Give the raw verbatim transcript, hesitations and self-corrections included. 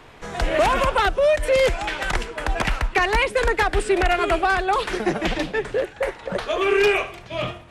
Ωπα παπούτσι! Καλέστε με κάπου σήμερα να το βάλω.